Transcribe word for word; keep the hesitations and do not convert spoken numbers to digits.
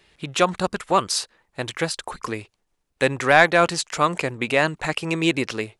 He jumped up at once and dressed quickly, then dragged out his trunk and began packing immediately.